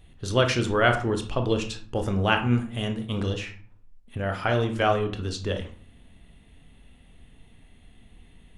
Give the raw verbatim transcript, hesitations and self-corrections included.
His lectures were afterwards published both in Latin and English and are highly valued to this day.